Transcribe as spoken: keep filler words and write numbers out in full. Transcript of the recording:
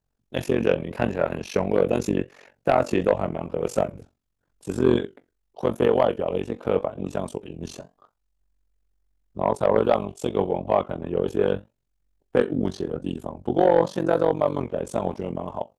那些人你看起来很凶恶，但是大家其实都还蛮和善的，只是会被外表的一些刻板印象所影响，然后才会让这个文化可能有一些被误解的地方。不过现在都慢慢改善，我觉得蛮好。